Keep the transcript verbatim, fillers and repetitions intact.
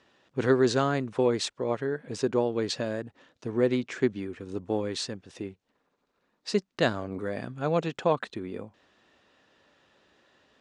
But her resigned voice brought her, as it always had, the ready tribute of the boy's sympathy. "Sit down, Graham. I want to talk to you."